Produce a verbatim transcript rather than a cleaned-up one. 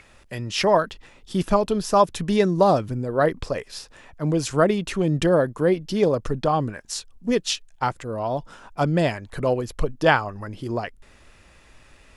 In short, he felt himself to be in love in the right place, and was ready to endure a great deal of predominance, which, after all, a man could always put down when he liked.